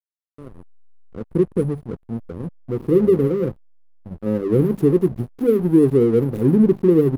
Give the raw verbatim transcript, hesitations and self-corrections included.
아, 그렇게 할 수가 없으니까. 뭐 그런데다가 아, 영어 제가 좀 늦게 하기 위해서 여러분 날림으로 플레이하기